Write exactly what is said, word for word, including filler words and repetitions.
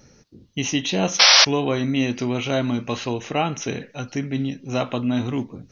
И сейчас слово имеет уважаемый посол Франции от имени Западной группы.